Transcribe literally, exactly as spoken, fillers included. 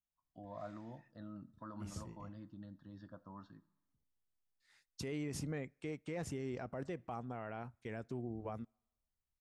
o algo, en, por lo Y menos los sí. jóvenes que tienen trece catorce. Che, y decime, ¿qué, qué hacías? Aparte de Panda, ¿verdad? Que era tu banda